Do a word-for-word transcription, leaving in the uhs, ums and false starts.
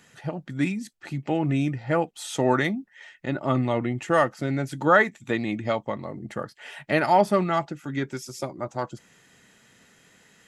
help. These people need help sorting and unloading trucks. And it's great that they need help unloading trucks. And also, not to forget, this is something I talked to